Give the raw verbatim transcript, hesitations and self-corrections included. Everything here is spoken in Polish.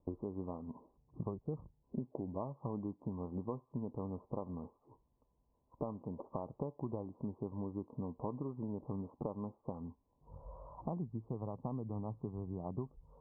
Witajcie z Wami Wojciech i Kuba w audycji Możliwości Niepełnosprawności. W tamten czwartek udaliśmy się w muzyczną podróż z niepełnosprawnościami, ale dzisiaj wracamy do naszych wywiadów